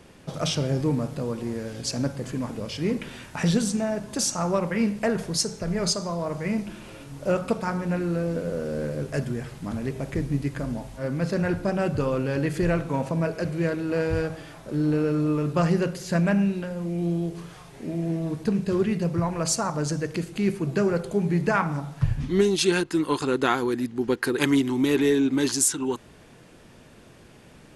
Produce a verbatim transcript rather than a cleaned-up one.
الأشهر هذوما توا لسنة ألفين وواحد وعشرين حجزنا تسعة وأربعين ألف وستمائة وسبعة وأربعين قطعة من الأدوية، معناها لي باكيت ميديكامون، مثلا البانادول، لي فيرالغون، فما الأدوية الباهظة الثمن و وتم توريدها بالعملة الصعبة زاد كيف كيف، والدولة تقوم بدعمها. من جهة أخرى دعا وليد بوبكر أمين مالي المجلس الوطني